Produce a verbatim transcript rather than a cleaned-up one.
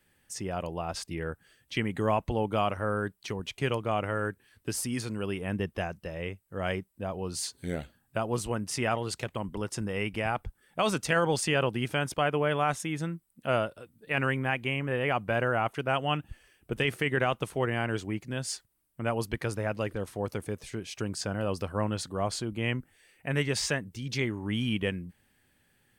Seattle last year. Jimmy Garoppolo got hurt. George Kittle got hurt. The season really ended that day, right? That was yeah. That was when Seattle just kept on blitzing the A gap. That was a terrible Seattle defense, by the way, last season. Uh, entering that game, they got better after that one, but they figured out the 49ers' weakness, and that was because they had like their fourth or fifth string center. That was the Hronis Grasu game, and they just sent D J Reed and